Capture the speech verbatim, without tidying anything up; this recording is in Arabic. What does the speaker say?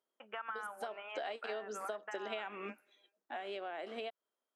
الجامعة بالضبط، وناس أيوه بالضبط، اللي هي لوحدها. عم أيوه، اللي هي